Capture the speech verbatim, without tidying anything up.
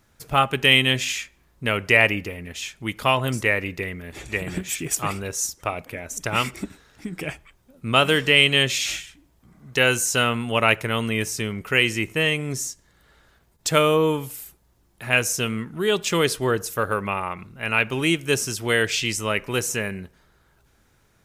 Papa Danish. No, Daddy Danish. We call him Daddy Danish, Danish on this podcast, Tom. Okay. Mother Danish does some, what I can only assume, crazy things. Tove has some real choice words for her mom. And I believe this is where she's like, listen,